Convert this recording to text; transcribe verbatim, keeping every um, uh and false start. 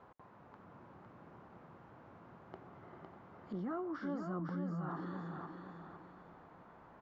Я уже забыла.